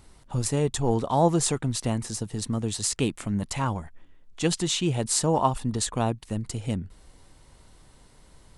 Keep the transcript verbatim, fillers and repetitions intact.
Jose told all the circumstances of his mother's escape from the tower, just as she had so often described them to him.